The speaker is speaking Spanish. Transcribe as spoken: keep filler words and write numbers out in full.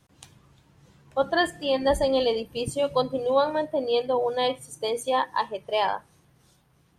Otras tiendas en el edificio continúan manteniendo una existencia ajetreada.